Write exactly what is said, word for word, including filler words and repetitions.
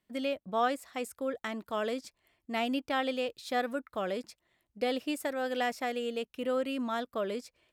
delay boys high school and college, നൈനിറ്റാളിലെ Sherwood college, Delhi സർവകലാശാലയിലെ കിരോരി മാൽ college